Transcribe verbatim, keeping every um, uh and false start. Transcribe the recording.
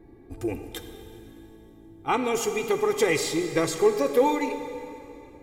Punto. Hanno subito processi da ascoltatori